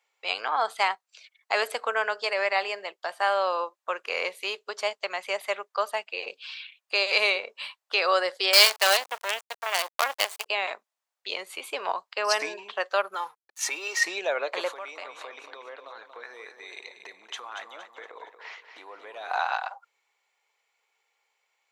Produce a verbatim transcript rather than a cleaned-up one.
bien, ¿no? O sea, hay veces que uno no quiere ver a alguien del pasado porque decís, pucha, este me hacía hacer cosas que, que, que o de fiesta o esto, pero esto es para deporte, así que bienísimo, qué buen sí. retorno. Sí, sí, la verdad que fue lindo, fue lindo vernos después de, de, de muchos años, pero y volver a...